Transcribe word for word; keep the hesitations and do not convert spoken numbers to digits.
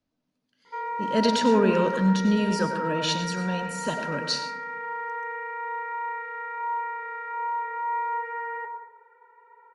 The editorial and news operations remain separate.